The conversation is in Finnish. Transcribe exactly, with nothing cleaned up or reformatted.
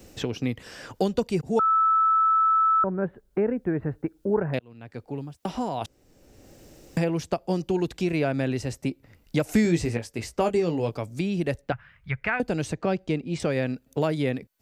niin on toki huo... on myös erityisesti urheilun näkökulmasta haaste. Urheilusta on tullut kirjaimellisesti ja fyysisesti stadionluokan viihdettä ja käytännössä kaikkien isojen lajien